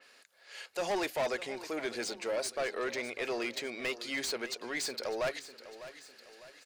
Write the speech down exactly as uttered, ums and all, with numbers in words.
The Holy Father concluded his address by urging Italy to make use of its recent elect